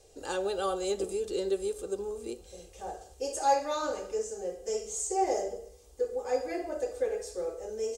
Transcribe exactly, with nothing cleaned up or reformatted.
I went on the interview to interview for the movie. And cut. It's ironic, isn't it? They said, that I read what the critics wrote, and they